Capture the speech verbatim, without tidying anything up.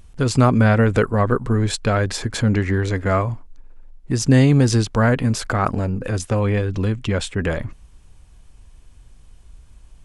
does not matter that Robert Bruce died six hundred years ago. His name is as bright in Scotland as though he had lived yesterday.